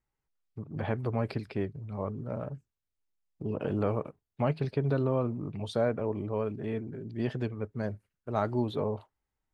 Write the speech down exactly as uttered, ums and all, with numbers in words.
بحب مايكل كين اللي هو ال- اللي هو مايكل كين ده اللي هو المساعد او اللي هو الايه اللي بيخدم باتمان، العجوز اه.